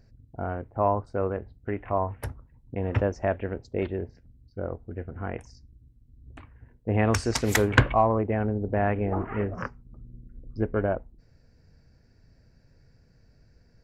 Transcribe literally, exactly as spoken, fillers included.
uh, tall, so that's pretty tall, and it does have different stages, so for different heights. The handle system goes all the way down into the bag and is zippered up.